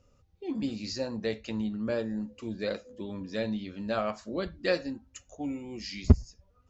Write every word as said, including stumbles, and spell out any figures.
Imeyyzan dakken lmal n tudert d umdan yebna ɣef waddad n tekulujit.